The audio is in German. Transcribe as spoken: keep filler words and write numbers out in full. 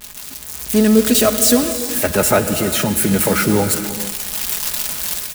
Wie eine mögliche Option? Ja, das halte ich jetzt schon für eine Verschwörungs...